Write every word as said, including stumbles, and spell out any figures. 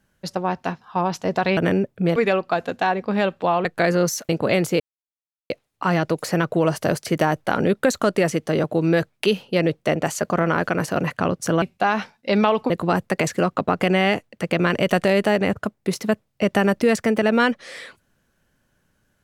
vaan, että haasteita riittää. Kuvitellutkaan, että tämä niin helppoa on. Rinnakkaisuus niin ensi ajatuksena kuulostaa just sitä, että on ykköskoti ja sitten on joku mökki. Ja nyt tässä korona-aikana se on ehkä ollut sellainen, että en mä ollut kuva, että keskiluokka pakenee tekemään etätöitä ja ne, jotka pystyvät etänä työskentelemään.